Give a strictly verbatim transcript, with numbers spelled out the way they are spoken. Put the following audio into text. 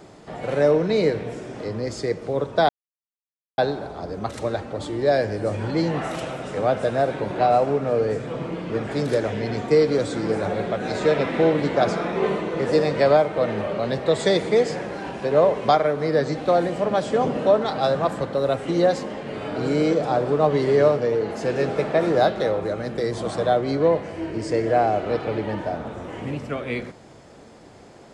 reunir en ese portal, además con las posibilidades de los links que va a tener con cada uno de, de, en fin, de los ministerios y de las reparticiones públicas que tienen que ver con, con estos ejes, pero va a reunir allí toda la información con además fotografías y algunos videos de excelente calidad, que obviamente eso será vivo y seguirá retroalimentando. Ministro, eh...